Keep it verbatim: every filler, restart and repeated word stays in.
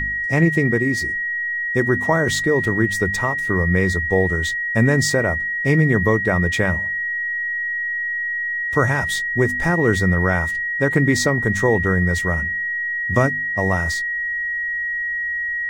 Anything but easy. It requires skill to reach the top through a maze of boulders, and then set up, aiming your boat down the channel. Perhaps, with paddlers in the raft, there can be some control during this run. But, alas,